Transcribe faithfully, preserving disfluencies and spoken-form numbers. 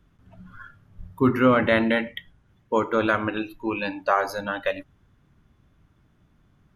Kudrow attended Portola Middle School in Tarzana, California.